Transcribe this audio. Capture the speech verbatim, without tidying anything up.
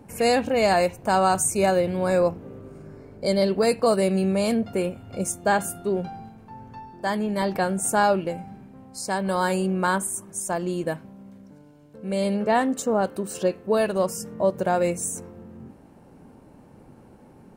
férrea está vacía de nuevo. En el hueco de mi mente estás tú, tan inalcanzable, ya no hay más salida. Me engancho a tus recuerdos otra vez.